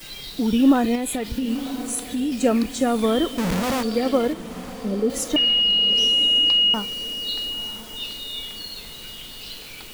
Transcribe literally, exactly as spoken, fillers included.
उडी मारण्यासाठी स्की जंपच्या वर उभा राहिल्यावर ॲलेक्सच्या